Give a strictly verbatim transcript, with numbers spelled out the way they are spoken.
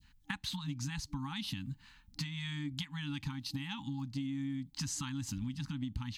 absolute exasperation, do you get rid of the coach now, or do you just say, listen, we just got to be patient